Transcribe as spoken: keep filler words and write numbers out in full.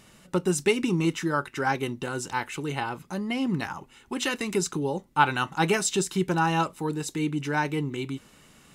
But this baby matriarch dragon does actually have a name now, which I think is cool. I don't know. I guess just keep an eye out for this baby dragon. Maybe